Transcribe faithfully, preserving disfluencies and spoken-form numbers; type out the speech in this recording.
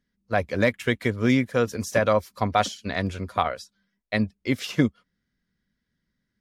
like electric vehicles instead of combustion engine cars. And if you